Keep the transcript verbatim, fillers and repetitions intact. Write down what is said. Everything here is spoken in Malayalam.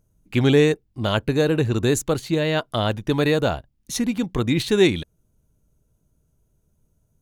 സിക്കിമിലെ നാട്ടുകാരുടെ ഹൃദയസ്പർശിയായ ആതിഥ്യമര്യാദ ശരിക്കും പ്രതീക്ഷിച്ചതേയില്ല.